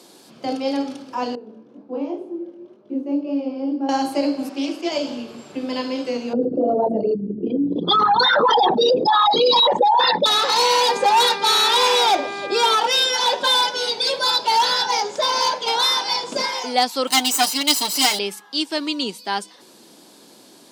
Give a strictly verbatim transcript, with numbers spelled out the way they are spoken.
también al juez. Yo sé que Él va a hacer justicia y primeramente Dios todo va a salir bien. Abajo la fiscalía se va a caer, se va a caer. Y arriba el feminismo que va a vencer, que va a vencer. Las organizaciones sociales y feministas